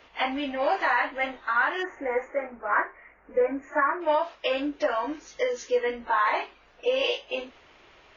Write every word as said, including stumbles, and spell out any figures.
And we know that when r is less than one, then sum of n terms is given by a in